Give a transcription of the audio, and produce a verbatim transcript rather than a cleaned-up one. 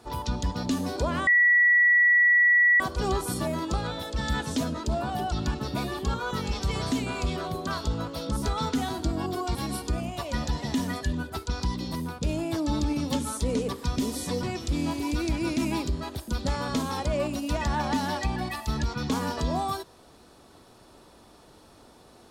Quatro semanas de amor em noite de lua, sob a luz estrelas, eu e você nos servi na areia.